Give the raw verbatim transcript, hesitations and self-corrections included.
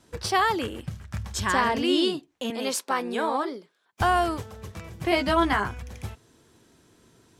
Charlie. Charlie, en español. Oh, perdona.